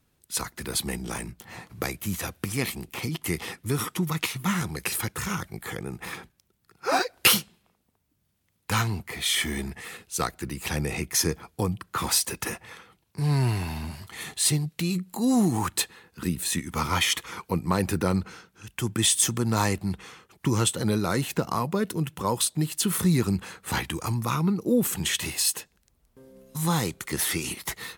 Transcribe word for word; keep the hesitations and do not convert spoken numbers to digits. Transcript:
sagte das Männlein, »bei dieser Bärenkälte wirst du was Warmes vertragen können.« »Danke schön«, sagte die kleine Hexe und kostete. »Mmh, sind die gut«, rief sie überrascht und meinte dann, »du bist zu beneiden. Du hast eine leichte Arbeit und brauchst nicht zu frieren, weil du am warmen Ofen stehst.« »Weit gefehlt«,